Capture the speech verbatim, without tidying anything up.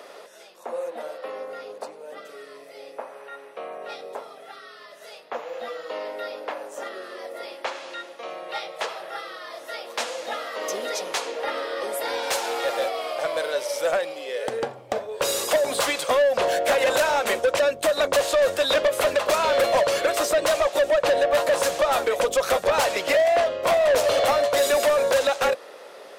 Home sweet home, kaya lami utanthola kosote liba fane bami oh resasanyama kwa wote liba kasibami khutso khabali yebo until one bella